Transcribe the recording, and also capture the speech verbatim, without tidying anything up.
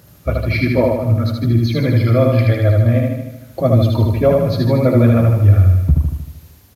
Partecipò ad una spedizione geologica in Armenia quando scoppiò la seconda guerra mondiale.